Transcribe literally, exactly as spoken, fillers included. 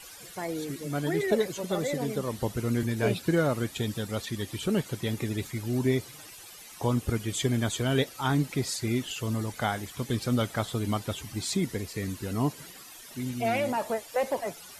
paese. Sì, ma nella storia, scusami se ti interrompo, però nella sì. storia recente del Brasile ci sono stati anche delle figure con projezione nazionale anche se sono locali. Sto pensando al caso di Marta Suplicy, per esempio, no? Quindi... Eh, ma quell'epoca è